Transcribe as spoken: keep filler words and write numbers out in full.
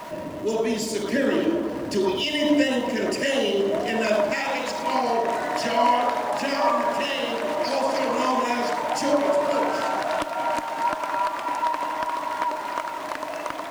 will be superior to anything contained in that package called John, John McCain, also known as George Bush.